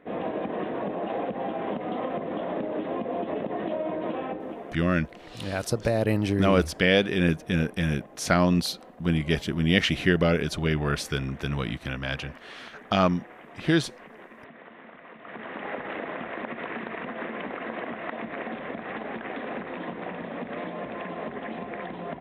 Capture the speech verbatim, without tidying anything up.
Bjorn. Yeah, it's a bad injury. No, it's bad, and it and it, and it sounds when you get it when you actually hear about it, it's way worse than than what you can imagine. Um, here's.